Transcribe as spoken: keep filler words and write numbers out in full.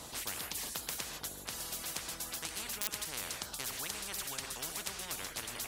friends. The eardrop tail is winging its way over the water at an